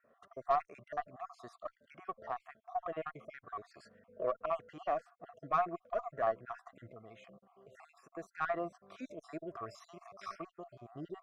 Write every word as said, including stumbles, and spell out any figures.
Finally, a diagnosis of idiopathic pulmonary fibrosis, or I P F, when combined with other diagnostic information, it seems that this guidance is able to receive the treatment he needed